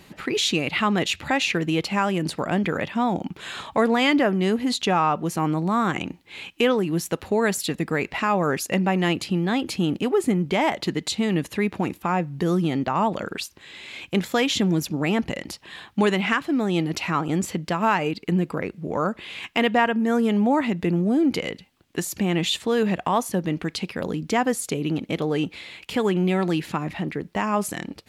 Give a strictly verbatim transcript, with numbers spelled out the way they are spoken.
appreciate how much pressure the Italians were under at home. Orlando knew his job was on the line. Italy was the poorest of the great powers, and by nineteen nineteen, it was in debt to the tune of three point five billion dollars. Inflation was rampant. More than half a million Italians had died in the Great War, and about a million more had been wounded. The Spanish flu had also been particularly devastating in Italy, killing nearly five hundred thousand.